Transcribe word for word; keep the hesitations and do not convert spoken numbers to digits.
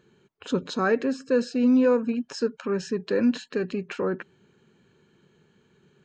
Zurzeit ist er Senior Vizepräsident der Detroit